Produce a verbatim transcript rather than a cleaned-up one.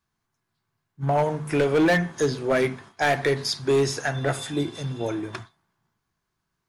Mount Cleveland is wide at its base and roughly in volume.